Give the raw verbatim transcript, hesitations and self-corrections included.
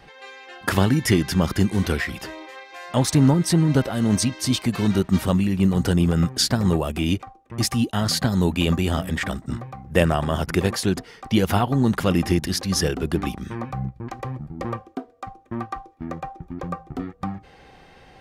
Qualität macht den Unterschied. Aus dem neunzehnhunderteinundsiebzig gegründeten Familienunternehmen Stano A G ist die A-Stano GmbH entstanden. Der Name hat gewechselt, die Erfahrung und Qualität ist dieselbe geblieben.